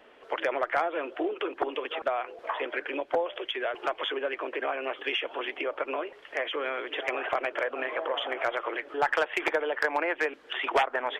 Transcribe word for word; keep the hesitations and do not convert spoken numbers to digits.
Portiamo la casa, è un punto, un punto che ci dà sempre il primo posto, ci dà la possibilità di continuare una striscia positiva per noi e adesso cerchiamo di farne tre domenica prossima in casa con lei. La classifica della Cremonese si guarda e non si